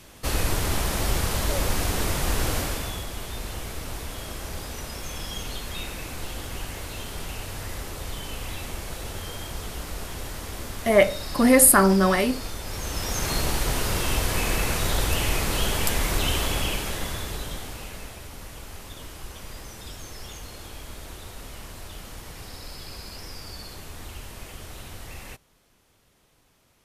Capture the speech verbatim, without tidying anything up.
É, correção, não é?